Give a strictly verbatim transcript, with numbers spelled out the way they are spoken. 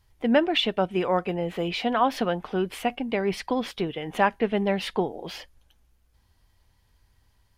The membership of the organization also includes secondary school students active in their schools.